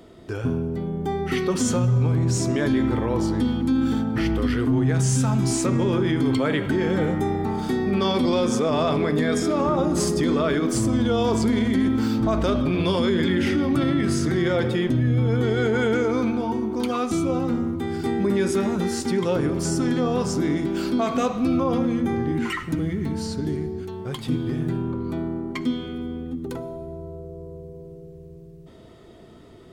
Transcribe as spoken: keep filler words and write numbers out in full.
Да, что сад мой смяли грозы, что живу я сам с собой в борьбе, но глаза мне застилают слезы от одной лишь мысли о тебе. Но глаза мне застилают слезы от одной лишь мысли о тебе.